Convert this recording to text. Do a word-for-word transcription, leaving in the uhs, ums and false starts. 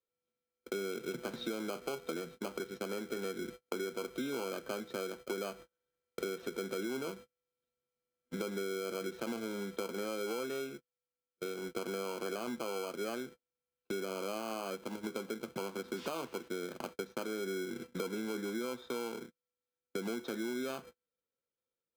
eh, estación de Apóstoles, más precisamente en el polideportivo, la cancha de la escuela eh, setenta y uno, donde realizamos un torneo de vóley, eh, un torneo relámpago barrial, que la verdad estamos muy contentos por los resultados, porque a pesar del domingo lluvioso, de mucha lluvia,